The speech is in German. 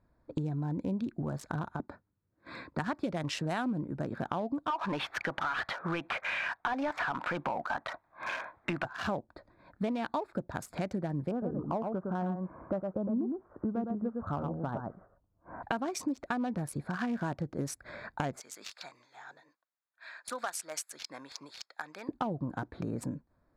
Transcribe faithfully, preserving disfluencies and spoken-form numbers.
Ehemann in die U S A ab. Da hat dir dein Schwärmen über ihre Augen auch nichts gebracht, Rick, alias Humphrey Bogart. Überhaupt. Wenn er aufgepasst hätte, dann wäre ihm aufgefallen, dass er nichts über diese Frau weiß. Er weiß nicht einmal, dass sie verheiratet ist, als sie sich kennenlernen. Sowas lässt sich nämlich nicht an den Augen ablesen.